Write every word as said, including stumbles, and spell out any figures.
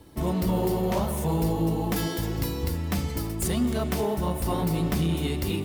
Hvor mor og få tænker på, hvorfor min pige gik